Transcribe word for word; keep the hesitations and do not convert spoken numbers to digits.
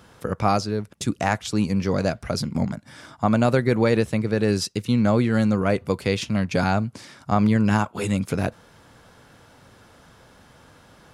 for a positive to actually enjoy that present moment. Um, another good way to think of it is if you know you're in the right vocation or job, um, you're not waiting for that